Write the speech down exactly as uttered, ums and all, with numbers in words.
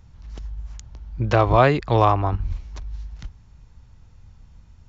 давай лама